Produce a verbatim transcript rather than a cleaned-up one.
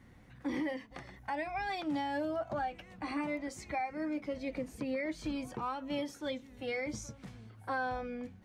I don't really know like how to describe her because you can see her. She's obviously fierce. Um,